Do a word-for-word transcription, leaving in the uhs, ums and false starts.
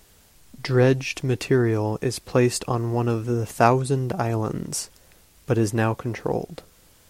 Dredged material is placed on one of the Thousand Islands, but is now controlled.